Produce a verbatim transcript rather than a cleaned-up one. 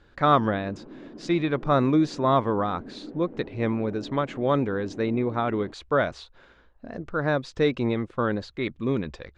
Comrades, seated upon loose lava rocks, looked at him with as much wonder as they knew how to express, and perhaps taking him for an escaped lunatic.